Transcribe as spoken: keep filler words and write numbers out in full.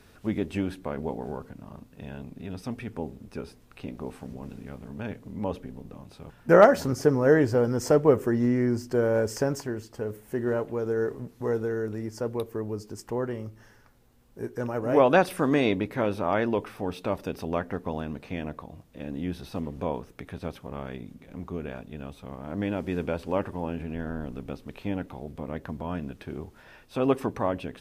we get juiced by what we're working on. And, you know, some people just can't go from one to the other. Most people don't. So there are some similarities, though. In the subwoofer, you used uh, sensors to figure out whether whether the subwoofer was distorting. Am I right? Well, that's for me, because I look for stuff that's electrical and mechanical, and uses some of both, because that's what I am good at, you know. So I may not be the best electrical engineer or the best mechanical, but I combine the two. So I look for projects